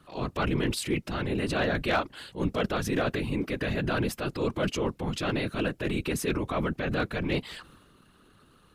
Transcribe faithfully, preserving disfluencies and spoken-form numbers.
और parliament street थाने ले जाया गया। उन पर ताज़ीरात हिंद के तहत दानिस्ता तौर पर चोट पहुंचाने, गलत तरीके से रुकावट पैदा करने